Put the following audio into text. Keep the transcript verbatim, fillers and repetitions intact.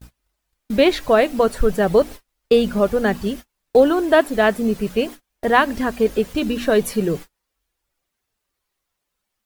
বেশ কয়েক বছর যাবৎ এই ঘটনাটি ওলন্দাজ রাজনীতিতে রাখঢাকের একটি বিষয় ছিল।